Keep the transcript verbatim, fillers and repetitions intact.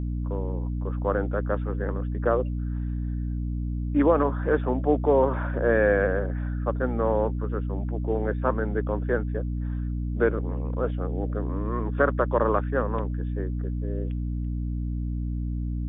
co, cos cuarenta casos diagnosticados. E, bueno, eso, un pouco eh, facendo, pues eso, un pouco un examen de conciencia, ver, eso, certa correlación, non? Que se... Que se